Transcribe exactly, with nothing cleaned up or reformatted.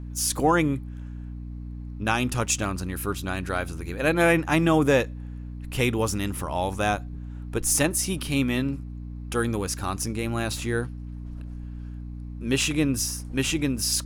scoring nine touchdowns on your first nine drives of the game. And I, I know that Cade wasn't in for all of that, but since he came in during the Wisconsin game last year, Michigan's Michigan's